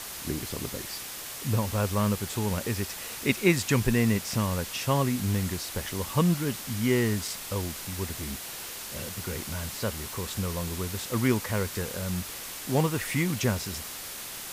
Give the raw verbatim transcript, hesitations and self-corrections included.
Mingus on the bass. Not a bad lineup at all, that is it. It is jumping in. It's our Charlie Mingus special. A hundred years old he would have been, uh, the great man. Sadly, of course, no longer with us. A real character. Um, one of the few jazzers